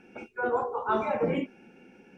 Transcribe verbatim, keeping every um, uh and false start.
आगे